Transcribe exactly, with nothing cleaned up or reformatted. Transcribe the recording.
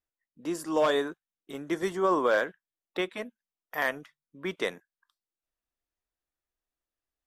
These loyal individuals were taken and beaten.